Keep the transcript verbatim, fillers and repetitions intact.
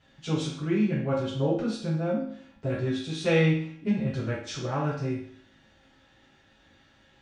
Joseph Green in what is noblest in them, that is to say, in intellectuality.